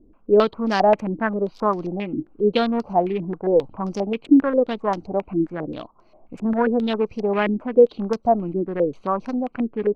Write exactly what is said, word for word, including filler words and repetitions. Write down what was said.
이어 두 나라 정상으로서 우리는 의견을 관리하고 경쟁이 충돌로 가지 않도록 방지하며 상호 협력에 필요한 차기 긴급한 문제들에 있어 협력한 길을